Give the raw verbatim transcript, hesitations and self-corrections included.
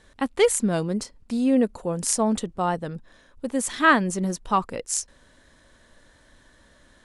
At this moment, the unicorn sauntered by them, with his hands in his pockets.